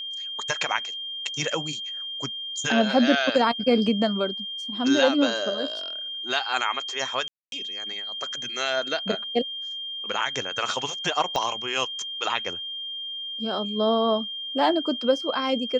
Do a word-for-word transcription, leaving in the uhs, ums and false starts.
كنت اركب عجل كتير قوي. كنت انا بحب ركوب آه العجل جدا برضو، بس الحمد لله لا دي ب... ما بتصورش. لا انا عملت فيها حوادث كتير يعني، اعتقد ان لا بالعجلة. بالعجله ده انا خبطتني اربع عربيات بالعجله. يا الله، لا انا كنت بسوق عادي كده